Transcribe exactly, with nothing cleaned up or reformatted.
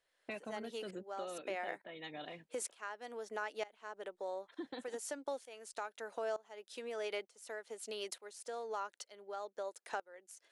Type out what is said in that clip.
than he could well spare. His cabin was not yet habitable, for the simple things Doctor Hoyle had accumulated to serve his needs were still locked in well-built cupboards,